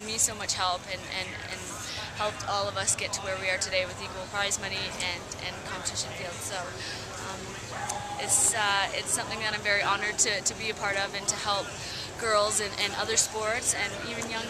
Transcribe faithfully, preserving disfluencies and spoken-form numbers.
me so much help and, and, and helped all of us get to where we are today with equal prize money and, and competition fields. So um, it's, uh, it's something that I'm very honored to, to be a part of and to help girls in, in other sports and even young